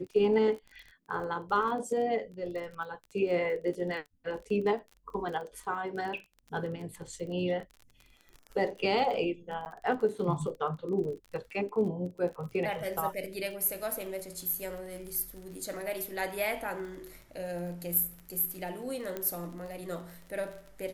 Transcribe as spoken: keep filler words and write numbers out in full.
tiene alla base delle malattie degenerative come l'Alzheimer, la demenza senile, perché il, e questo non soltanto lui, perché comunque contiene Beh, questa... penso per dire queste cose invece ci siano degli studi, cioè magari sulla dieta eh, che, che stila lui, non so, magari no, però per